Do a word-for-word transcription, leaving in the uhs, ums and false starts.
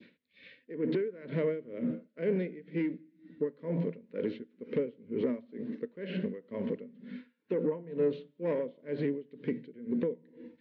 It would do that, however, only if he were confident, that is, if the person who was asking the question were confident, that Romulus was as he was depicted in the book.